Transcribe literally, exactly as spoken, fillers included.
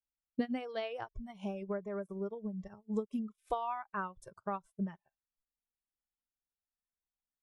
Then they lay up in the hay where there was a little window, looking far out across the meadow.